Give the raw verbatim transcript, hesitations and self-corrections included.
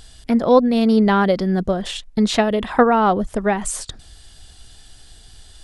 And Old Nanny nodded in the bush and shouted hurrah with the rest.